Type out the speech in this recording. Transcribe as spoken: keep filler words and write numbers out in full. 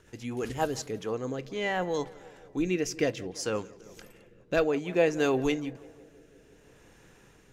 that you wouldn't have a schedule. And I'm like, yeah, well, we need a schedule. So that way you guys know when you